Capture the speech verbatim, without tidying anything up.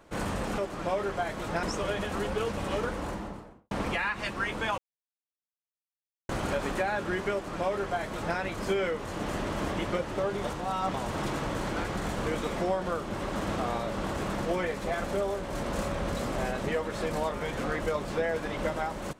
Put the motor back in. So they had rebuilt the motor? The guy had rebuilt. Yeah, the guy had rebuilt the motor back in ninety-two. He put thirty slime on it. He was a former uh, employee at Caterpillar, and he overseen a lot of engine rebuilds there. Then he come out.